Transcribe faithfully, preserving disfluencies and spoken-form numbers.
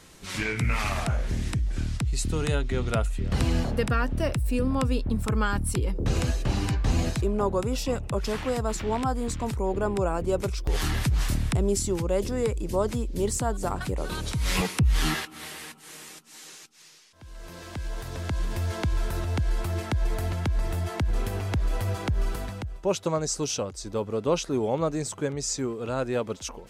Historija, geografija. Debate, filmovi, informacije. I mnogo više očekuje vas u omladinskom programu Radija Brčko. Emisiju uređuje i vodi Mirsad Zahirović. Poštovani slušalci, dobrodošli u omladinsku emisiju Radija Brčko.